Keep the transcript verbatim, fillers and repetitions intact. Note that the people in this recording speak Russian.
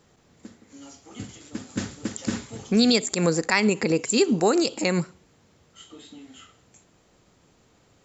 немецкий музыкальный коллектив boney m